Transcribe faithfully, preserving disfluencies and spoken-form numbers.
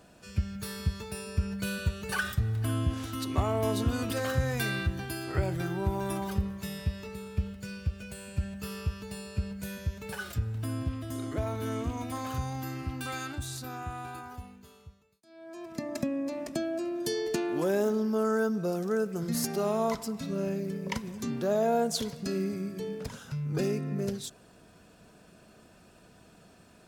Tomorrow's a new day for everyone. The brand new moon, brand new sound. When marimba rhythms start to play, dance with me, make me